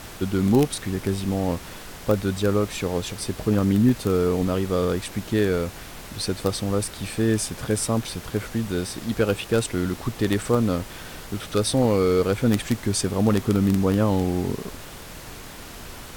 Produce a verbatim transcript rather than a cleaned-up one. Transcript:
de mots, parce qu'il y a quasiment pas de dialogue sur, sur ces premières minutes. Euh, on arrive à expliquer euh, de cette façon-là ce qu'il fait. C'est très simple, c'est très fluide, c'est hyper efficace. Le, le coup de téléphone, euh, de toute façon, euh, Refn explique que c'est vraiment l'économie de moyens au,